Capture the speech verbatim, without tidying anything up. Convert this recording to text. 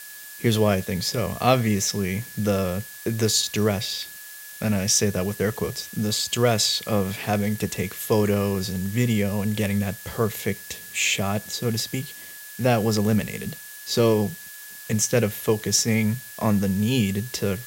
Here's why I think so. Obviously, the the stress, and I say that with air quotes, the stress of having to take photos and video and getting that perfect shot, so to speak, that was eliminated. So instead of focusing on the need to